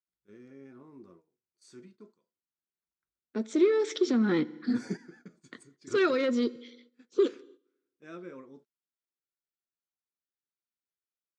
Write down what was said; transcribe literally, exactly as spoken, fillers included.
えー、なんだろう。釣りとか。あ、釣りは好きじゃない。それ親父。やべえ、俺、